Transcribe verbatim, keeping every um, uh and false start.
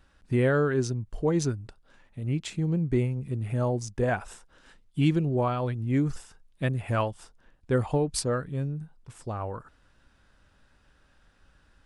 The air is empoisoned, and each human being inhales death. Even while in youth and health, their hopes are in the flower.